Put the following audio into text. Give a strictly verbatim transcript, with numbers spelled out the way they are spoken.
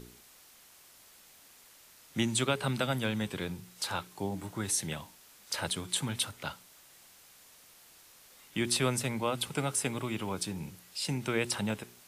민주가 담당한 열매들은 작고 무구했으며 자주 춤을 췄다. 유치원생과 초등학생으로 이루어진 신도의 자녀들,